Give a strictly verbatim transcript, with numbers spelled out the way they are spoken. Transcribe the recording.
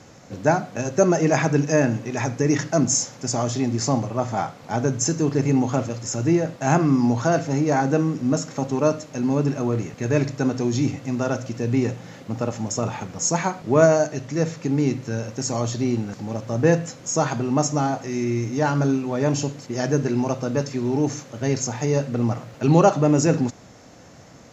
تم إلى حد الآن إلى حد تاريخ أمس تسعة وعشرين ديسمبر رفع عدد ستة وثلاثين مخالفة اقتصادية. أهم مخالفة هي عدم مسك فاتورات المواد الأولية. كذلك تم توجيه إنذارات كتابية من طرف مصالح حفظ الصحة، وإتلاف كمية تسعة وعشرين مرطبات. صاحب المصنع يعمل وينشط في إعداد المرطبات في ظروف غير صحية بالمرة. المراقبة ما زالت